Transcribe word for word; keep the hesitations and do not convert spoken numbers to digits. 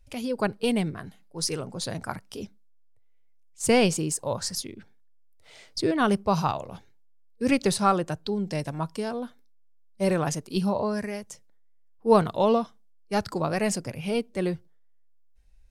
ehkä hiukan enemmän kuin silloin, kun söin karkkia. Se ei siis ole se syy. Syynä oli paha olo. Yritys hallita tunteita makealla, erilaiset ihooireet, huono olo, jatkuva verensokeriheittely